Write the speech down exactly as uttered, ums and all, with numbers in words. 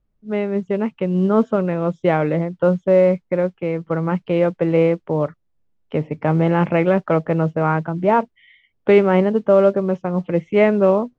me mencionas que no son negociables, entonces creo que por más que yo pelee por que se cambien las reglas, creo que no se van a cambiar. Pero imagínate todo lo que me están ofreciendo.